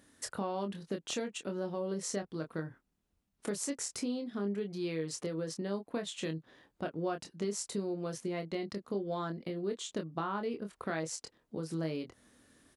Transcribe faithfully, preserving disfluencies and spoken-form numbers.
It's called the Church of the Holy Sepulchre. For sixteen hundred years there was no question but what this tomb was the identical one in which the body of Christ was laid.